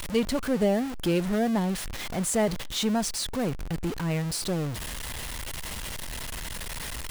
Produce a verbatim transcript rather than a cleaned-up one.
They took her there, gave her a knife, and said she must scrape at the iron stove.